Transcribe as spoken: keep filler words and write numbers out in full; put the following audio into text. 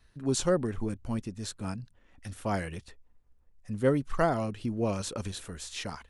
It was Herbert who had pointed this gun and fired it, and very proud he was of his first shot.